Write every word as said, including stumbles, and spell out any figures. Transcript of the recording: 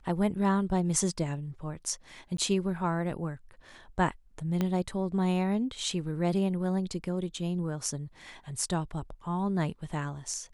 I went round by Missus Davenport's, and she were hard at work, but the minute I told my errand, she were ready and willing to go to Jane Wilson and stop up all night with Alice.